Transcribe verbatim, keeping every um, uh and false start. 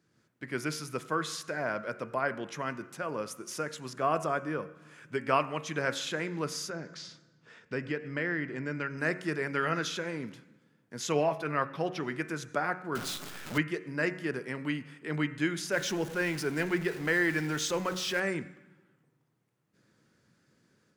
Because this is the first stab at the Bible trying to tell us that sex was God's ideal, that God wants you to have shameless sex. They get married and then they're naked and they're unashamed. And so often in our culture, we get this backwards. We get naked and we, and we do sexual things and then we get married and there's so much shame.